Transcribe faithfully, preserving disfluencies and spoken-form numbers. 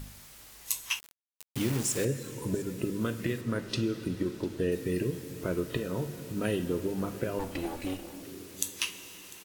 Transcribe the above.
UNICEF obedo dul madit ma tiyo pi yubo bebedo pa lutino ma i lobo ma pe ogwiogi.